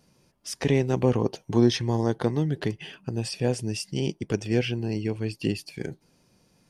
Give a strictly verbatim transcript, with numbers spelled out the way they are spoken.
Скорее наоборот, будучи малой экономикой, она связана с ней и подвержена ее воздействию.